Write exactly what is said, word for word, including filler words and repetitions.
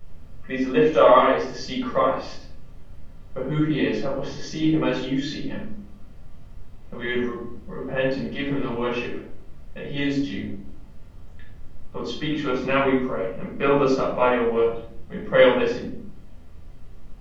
Please lift our eyes to see Christ for who he is. Help us to see him as you see him. And we would re- repent and give him the worship that he is due. Lord, speak to us now, we pray, and build us up by your word. We pray all this in